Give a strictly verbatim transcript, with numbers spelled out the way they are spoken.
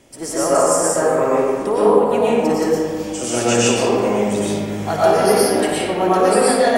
Связался с тобой, то не будет. Что значит, что не будет? А то есть,